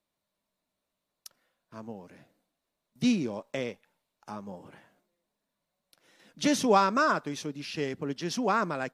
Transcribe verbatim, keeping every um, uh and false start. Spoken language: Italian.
Amore. Dio è amore. Gesù ha amato i suoi discepoli, Gesù ama la